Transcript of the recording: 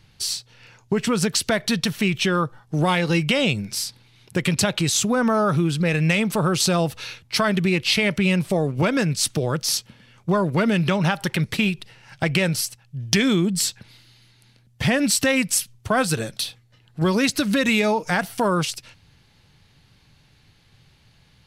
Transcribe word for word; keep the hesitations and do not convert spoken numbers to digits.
which was expected to feature Riley Gaines, the Kentucky swimmer who's made a name for herself trying to be a champion for women's sports, where women don't have to compete against dudes. Penn State's president released a video at first